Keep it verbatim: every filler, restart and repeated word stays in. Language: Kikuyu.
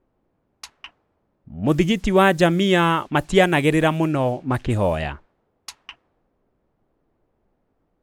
Muthigiti wa Jamia matianagirira muno makihoya.